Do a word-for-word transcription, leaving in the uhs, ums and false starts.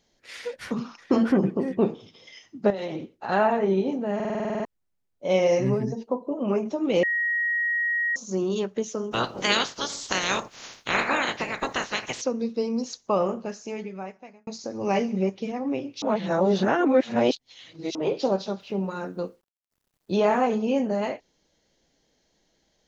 Bem, aí, né? É, Luísa Uhum. ficou com muito medo, sozinha, pensando, meu Deus do céu, agora o que que acontece? Vai que esse homem vem e me espanca, assim, ele vai pegar o celular e ver que realmente ela já, mas realmente ela tinha filmado. E aí, né?